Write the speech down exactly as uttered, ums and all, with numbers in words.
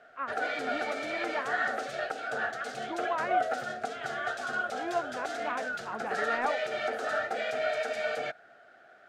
อาจจะดีกว่านี้หรือยังรู้ไหมเรื่องนั้นกลายเป็นข่าวใหญ่ไปแล้ว